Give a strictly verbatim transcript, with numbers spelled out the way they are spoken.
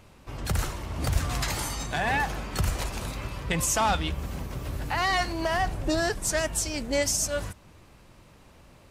Eh? Pensavi? And that that's it.